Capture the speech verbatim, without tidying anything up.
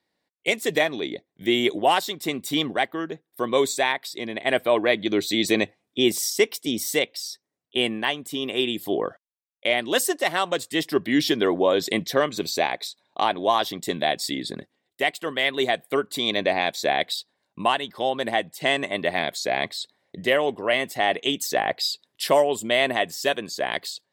Incidentally, the Washington team record for most sacks in an N F L regular season is sixty-six in nineteen eighty-four. And listen to how much distribution there was in terms of sacks on Washington that season. Dexter Manley had thirteen and a half sacks. Monty Coleman had ten and a half sacks. Darryl Grant had eight sacks. Charles Mann had seven sacks.